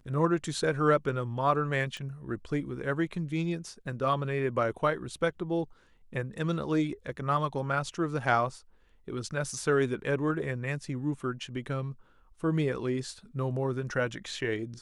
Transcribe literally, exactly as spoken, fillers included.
In order to set her up in a modern mansion, replete with every convenience and dominated by a quite respectable and eminently economical master of the house, it was necessary that Edward and Nancy Rufford should become, for me at least, no more than tragic shades.